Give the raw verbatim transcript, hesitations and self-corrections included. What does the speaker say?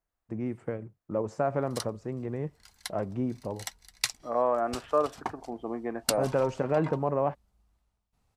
تجيب فعلا لو الساعة فعلا بخمسين جنيه هتجيب طبعا. اه يعني الشهر سكة خمسمية جنيه فعلا. انت لو اشتغلت مرة واحدة